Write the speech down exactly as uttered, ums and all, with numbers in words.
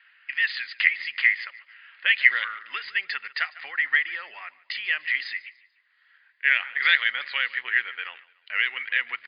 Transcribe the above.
This is Casey Kasem. Thank you right. for listening to the Top forty Radio on T M G C. Yeah, exactly, and that's why people hear that they don't. I mean, when and with